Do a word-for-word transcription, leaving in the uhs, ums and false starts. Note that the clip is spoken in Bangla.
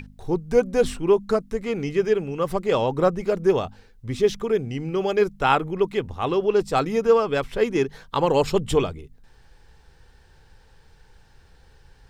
খদ্দেরদের সুরক্ষার থেকে নিজেদের মুনাফাকে অগ্রাধিকার দেওয়া, বিশেষ করে নিম্নমানের তারগুলোকে ভালো বলে চালিয়ে দেওয়া ব্যবসায়ীদের আমার অসহ্য লাগে।